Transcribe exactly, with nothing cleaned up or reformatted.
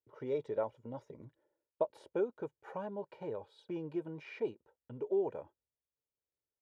created out of nothing, but spoke of primal chaos being given shape and order.